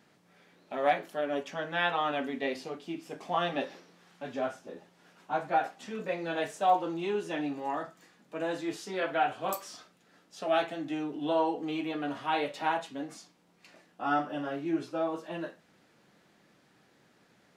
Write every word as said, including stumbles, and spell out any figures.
All right, Fred, I turn that on every day so it keeps the climate adjusted. I've got tubing that I seldom use anymore, but as you see, I've got hooks so I can do low, medium, and high attachments, um, and I use those. And